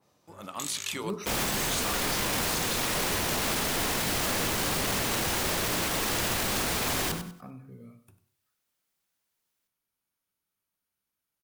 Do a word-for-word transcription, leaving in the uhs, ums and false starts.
An unsecured Anhöhe.